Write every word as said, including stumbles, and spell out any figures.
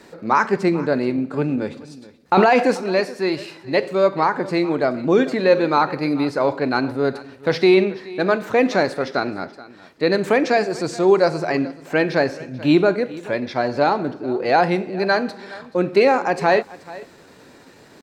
Marketingunternehmen gründen möchtest. Am leichtesten lässt sich Network Marketing oder Multilevel Marketing, wie es auch genannt wird, verstehen, wenn man Franchise verstanden hat. Denn im Franchise ist es so, dass es einen Franchisegeber gibt, Franchiser mit O R hinten genannt, und der erteilt